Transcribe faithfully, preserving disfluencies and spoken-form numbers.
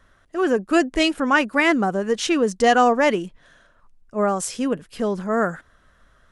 It was a good thing for my grandmother that she was dead already, or else he would have killed her.